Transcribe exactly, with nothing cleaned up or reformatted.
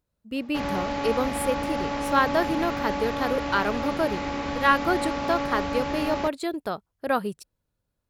ବିବିଧ ଏବଂ ସେଥିରେ ସ୍ୱାଦହୀନ ଖାଦ୍ୟଠାରୁ ଆରମ୍ଭ କରି ରାଗଯୁକ୍ତ ଖାଦ୍ୟପେୟ ପର୍ଯ୍ୟନ୍ତ ରହିଛି ।